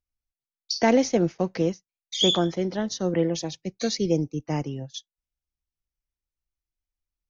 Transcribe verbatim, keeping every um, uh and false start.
Tales enfoques se concentran sobre los aspectos identitarios.